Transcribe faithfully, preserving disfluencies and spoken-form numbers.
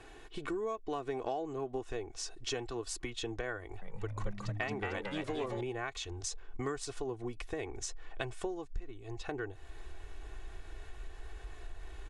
He grew up loving all noble things, gentle of speech and bearing, but quick to anger at evil or mean actions, merciful of weak things, and full of pity and tenderness.